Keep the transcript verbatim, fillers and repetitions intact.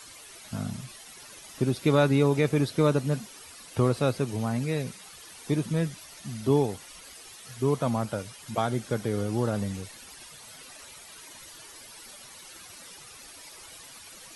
हाँ, फिर उसके बाद ये हो गया। फिर उसके बाद अपने थोड़ा सा ऐसे घुमाएंगे, फिर उसमें दो दो टमाटर बारीक कटे हुए वो डालेंगे।